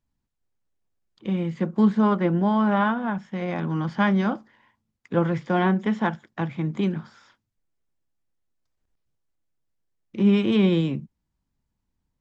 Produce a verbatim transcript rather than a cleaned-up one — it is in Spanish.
Eh, se puso de moda hace algunos años los restaurantes ar- argentinos. Y,